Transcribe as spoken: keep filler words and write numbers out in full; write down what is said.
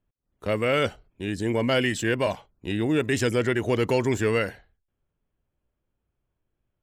凯文，你尽管卖力学吧，你永远别想在这里获得高中学位。